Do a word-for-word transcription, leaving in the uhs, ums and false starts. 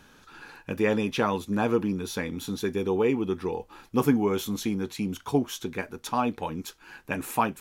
Uh, the N H L's never been the same since they did away with the draw. Nothing worse than seeing the teams coast to get the tie point, then fight